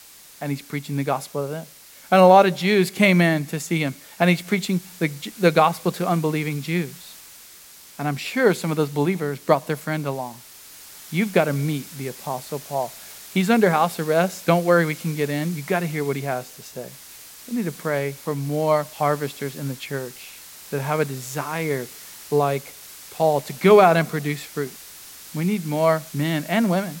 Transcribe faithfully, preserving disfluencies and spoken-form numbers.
and he's preaching the gospel to them. And a lot of Jews came in to see him, and he's preaching the, the gospel to unbelieving Jews. And I'm sure some of those believers brought their friend along. You've got to meet the Apostle Paul. He's under house arrest. Don't worry, we can get in. You've got to hear what he has to say. We need to pray for more harvesters in the church that have a desire like Paul to go out and produce fruit. We need more men and women